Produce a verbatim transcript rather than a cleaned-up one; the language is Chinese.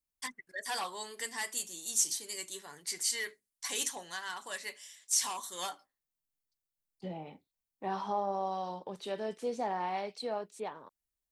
她选择她老公跟她弟弟一起去那个地方，只是陪同啊，或者是巧合。对，然后我觉得接下来就要讲。